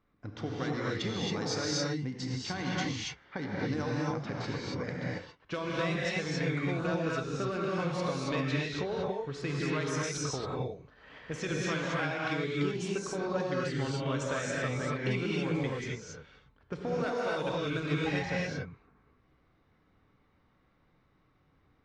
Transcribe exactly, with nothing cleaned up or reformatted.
And talk radio jingle, they say, needs to change. Hayden Burnell takes a look back. John Banks, having been called up as a fill-in host on Magic Call, received a racist call. Instead of trying to argue against the caller, he responded by saying something even more offensive. The fallout followed a familiar pattern.